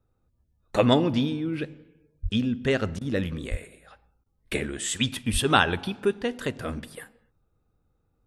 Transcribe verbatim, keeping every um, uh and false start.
Comment dis-je, il perdit la lumière. Quelle suite eut ce mal, qui peut-être est un bien?